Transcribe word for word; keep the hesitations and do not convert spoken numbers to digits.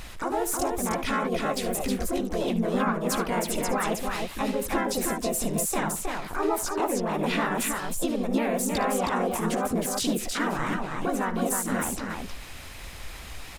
Although Stephen Arkadievich was completely in the wrong as regards his wife, and was conscious of this himself, almost everyone in the house, even the nurse, Darya Alexandrovna's chief ally, was on his side.